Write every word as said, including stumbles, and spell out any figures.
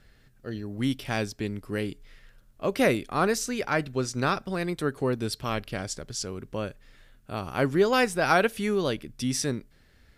or your week has been great. Okay, honestly, I was not planning to record this podcast episode, but uh, I realized that I had a few like decent